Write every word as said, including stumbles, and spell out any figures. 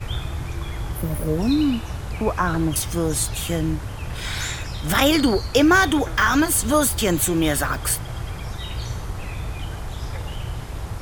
Warum, du armes Würstchen? Weil du immer du armes Würstchen zu mir sagst.